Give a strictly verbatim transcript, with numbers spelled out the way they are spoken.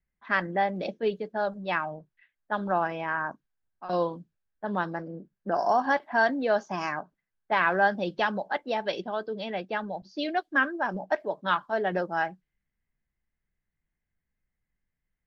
hành lên để phi cho thơm dầu, xong rồi à, ừ xong rồi mình đổ hết hến vô xào. Xào lên thì cho một ít gia vị thôi, tôi nghĩ là cho một xíu nước mắm và một ít bột ngọt thôi là được rồi.